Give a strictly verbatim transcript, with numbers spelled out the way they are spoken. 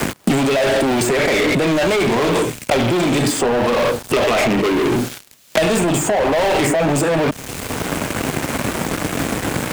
you would like to say, okay, then the neighborhood are doing it for the Laplacian balloon. And this would follow if I was able